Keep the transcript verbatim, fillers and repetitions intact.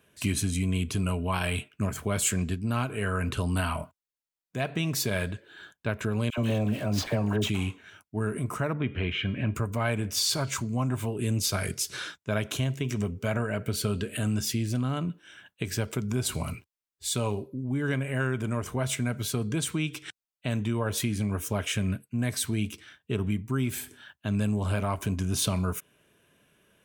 excuses you need to know why Northwestern did not air until now. That being said, Doctor Elena and, and Sam Ritchie were incredibly patient and provided such wonderful insights that I can't think of a better episode to end the season on, except for this one. So we're going to air the Northwestern episode this week and do our season reflection next week. It'll be brief, and then we'll head off into the summer.